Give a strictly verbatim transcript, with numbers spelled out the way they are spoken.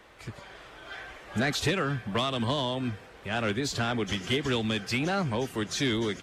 Next hitter brought him home. The honor this time would be Gabriel Medina, oh for two.